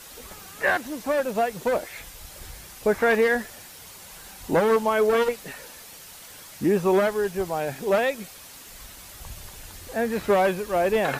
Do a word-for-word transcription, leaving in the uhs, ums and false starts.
That's as hard as I can push. Push right here, lower my weight, use the leverage of my leg, and just drives it right in.